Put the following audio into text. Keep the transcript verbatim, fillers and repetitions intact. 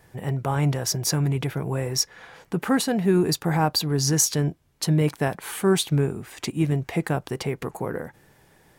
and bind us in so many different ways. The person who is perhaps resistant to make that first move, to even pick up the tape recorder,